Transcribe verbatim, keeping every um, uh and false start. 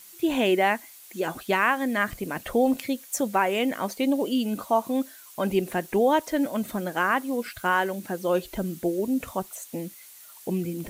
Die Hader, die auch Jahre nach dem Atomkrieg zuweilen aus den Ruinen krochen und dem verdorrten und von Radiostrahlung verseuchten Boden trotzten, um den